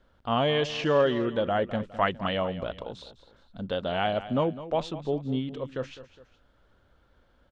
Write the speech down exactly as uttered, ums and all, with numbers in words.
I assure you that I can fight my own battles, and that I have no possible need of yours.